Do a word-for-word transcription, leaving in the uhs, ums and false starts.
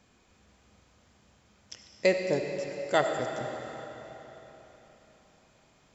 Этот, как это?